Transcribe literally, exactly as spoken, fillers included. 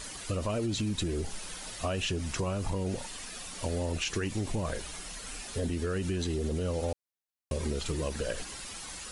But if I was you two, I should drive home along straight and quiet and be very busy in the mill all of Mister Loveday.